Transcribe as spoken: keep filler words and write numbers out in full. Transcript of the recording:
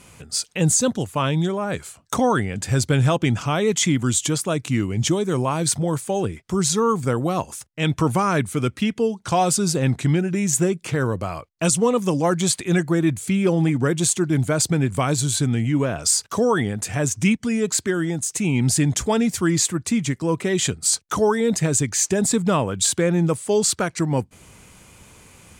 and simplifying your life. Corient has been helping high achievers just like you enjoy their lives more fully, preserve their wealth, and provide for the people, causes, and communities they care about. As one of the largest integrated fee-only registered investment advisors in the U S, Corient has deeply experienced teams in twenty-three strategic locations. Corient has extensive knowledge spanning the full spectrum of